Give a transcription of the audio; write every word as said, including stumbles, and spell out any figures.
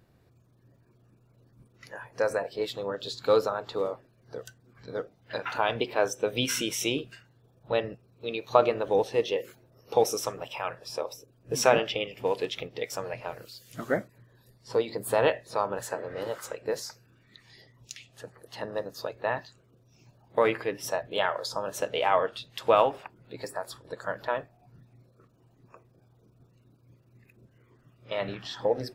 It does that occasionally where it just goes on to a, the, the, a time because the V C C, when when you plug in the voltage, it pulses some of the counters. So the sudden change in voltage can take some of the counters. Okay. So you can set it. So I'm going to set the minutes like this. Set the ten minutes like that. Or you could set the hours. So I'm going to set the hour to twelve because that's the current time. And you just hold these